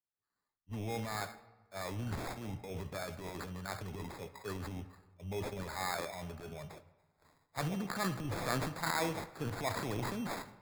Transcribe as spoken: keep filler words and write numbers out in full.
you will not uh, lose sleep over bad days, and you're not going to get so crazy emotionally high on the good ones. Have you become desensitized to the fluctuations?